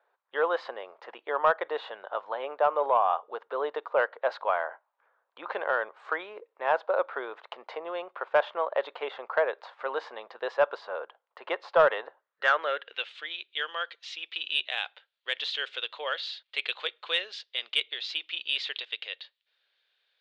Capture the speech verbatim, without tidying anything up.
You're listening to the Earmark edition of Laying Down the Law with Billy DeClercq, Esquire. You can earn free NASBA-approved continuing professional education credits for listening to this episode. To get started, download the free Earmark C P E app, register for the course, take a quick quiz, and get your C P E certificate.